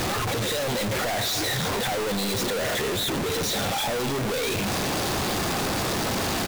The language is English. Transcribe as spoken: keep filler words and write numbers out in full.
The film impressed Taiwanese directors with its Hollywood way.